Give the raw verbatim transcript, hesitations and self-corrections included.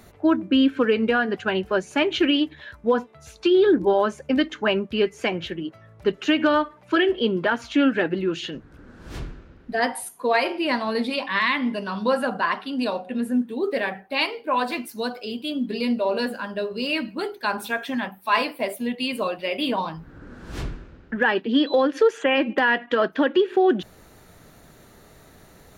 could be for India in the twenty-first century what steel was in the twentieth century, the trigger for an industrial revolution. That's quite the analogy, and the numbers are backing the optimism too. There are ten projects worth eighteen billion dollars underway, with construction at five facilities already on. Right. He also said that uh, thirty-four